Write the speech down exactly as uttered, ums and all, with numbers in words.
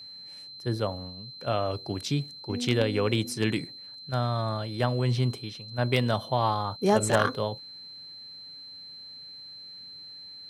这种呃古迹古迹的游历之旅。嗯、那一样温馨提醒，那边的话比较多。